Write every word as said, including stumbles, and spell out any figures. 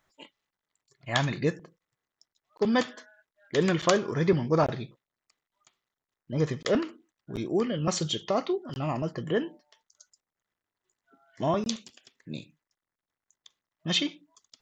هيعمل جيت كوميت لان الفايل اوريدي موجود على الريبو نيجاتيف ام، ويقول المسج بتاعته ان انا عملت برنت ماي نيم. ماشي.